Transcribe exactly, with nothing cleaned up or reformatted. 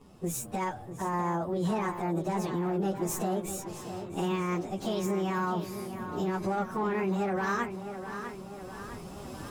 that uh, we hit out there in the desert. You know, we make mistakes, and occasionally I'll, you know, blow a corner and hit a rock.